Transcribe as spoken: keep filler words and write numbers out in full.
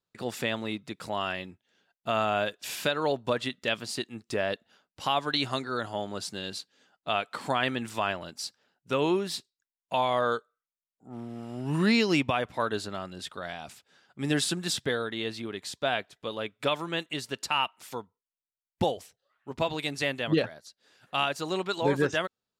family decline, uh, federal budget deficit and debt, poverty, hunger, and homelessness, uh, crime and violence. Those are really bipartisan on this graph. I mean, there's some disparity as you would expect, but like government is the top for both Republicans and Democrats. Yeah. Uh, it's a little bit lower just, for Democrats.